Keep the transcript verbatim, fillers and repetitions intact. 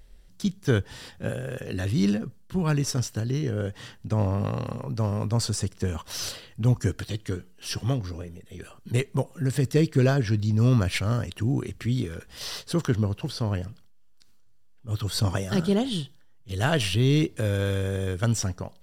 quitte euh, la ville pour aller s'installer euh, dans, dans, dans ce secteur. Donc euh, peut-être que, sûrement que j'aurais aimé d'ailleurs. Mais bon, le fait est que là, je dis non, machin et tout, et puis, euh, sauf que je me retrouve sans rien. Je me retrouve sans rien. À quel âge ? Et là, j'ai euh, vingt-cinq ans.